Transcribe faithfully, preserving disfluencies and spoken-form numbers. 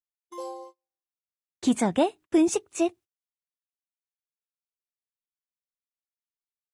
기적의 분식집.